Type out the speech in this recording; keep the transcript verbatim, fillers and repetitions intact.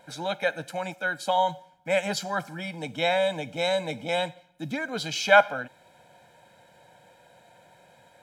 Let's look at the twenty-third Psalm. Man, it's worth reading again, again, again. The dude was a shepherd.